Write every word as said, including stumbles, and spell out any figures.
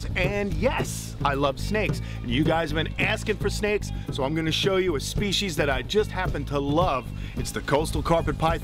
And yes, I love snakes. You guys have been asking for snakes, so I'm going to show you a species that I just happen to love. It's the coastal carpet python.